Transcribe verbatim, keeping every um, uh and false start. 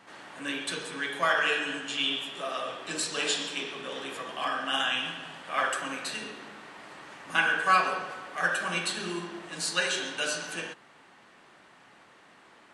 And they took the required energy uh, installation capability from R nine to R twenty-two. Minor problem, R twenty-two installation doesn't fit